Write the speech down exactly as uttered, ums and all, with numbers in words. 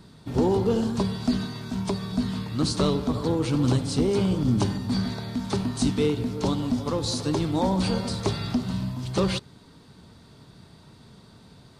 Бога, но стал похожим на тень. Теперь он просто не может. То, что